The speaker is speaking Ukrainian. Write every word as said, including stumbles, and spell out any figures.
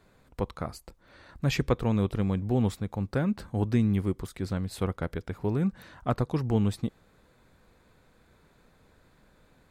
подкаст. Наші патрони отримують бонусний контент, годинні випуски замість сорок п'ять хвилин, а також бонусні